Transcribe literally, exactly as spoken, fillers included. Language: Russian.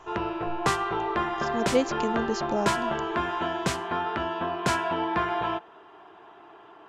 смотреть кино бесплатно